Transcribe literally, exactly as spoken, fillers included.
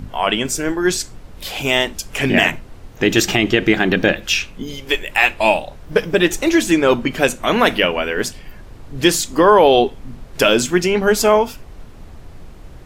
audience members can't connect. Yeah. They just can't get behind a bitch. At all. But but it's interesting, though, because unlike Gale Weathers, this girl does redeem herself.